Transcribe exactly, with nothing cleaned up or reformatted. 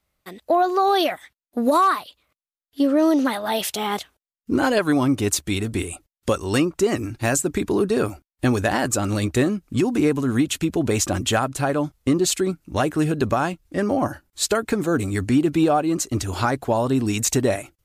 or a lawyer. Why? You ruined my life, Dad. Not everyone gets B two B, but LinkedIn has the people who do. And with ads on LinkedIn, you'll be able to reach people based on job title, industry, likelihood to buy, and more. Start converting your B two B audience into high-quality leads today